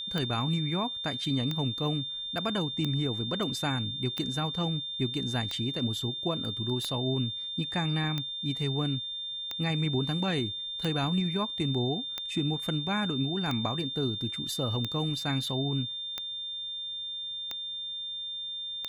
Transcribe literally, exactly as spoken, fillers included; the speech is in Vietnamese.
Thời báo New York tại chi nhánh Hồng Kông đã bắt đầu tìm hiểu về bất động sản, điều kiện giao thông, điều kiện giải trí tại một số quận ở thủ đô Seoul như Kang Nam, Itaewon. Ngày mười bốn tháng bảy, Thời báo New York tuyên bố chuyển một phần ba đội ngũ làm báo điện tử từ trụ sở Hồng Kông sang Seoul.